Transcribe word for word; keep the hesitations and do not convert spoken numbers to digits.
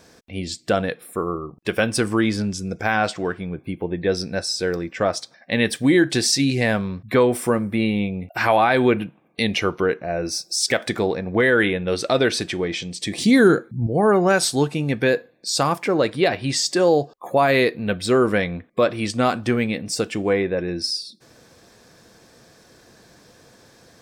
He's done it for defensive reasons in the past, working with people that he doesn't necessarily trust. And it's weird to see him go from being how I would interpret as skeptical and wary in those other situations to here more or less looking a bit softer. Like, yeah, he's still quiet and observing, but he's not doing it in such a way that is